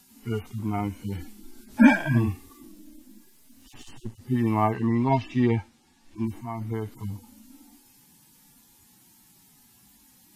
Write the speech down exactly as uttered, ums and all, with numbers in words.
Just nice. Mm. Feeling like, I mean, last year in the five days,